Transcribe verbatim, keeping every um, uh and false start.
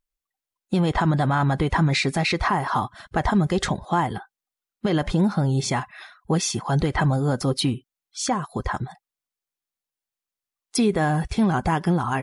因为他们的妈妈对他们实在是太好，把他们给宠坏了。为了平衡一下，我喜欢对他们恶作剧，吓唬他们。记得听老大跟老二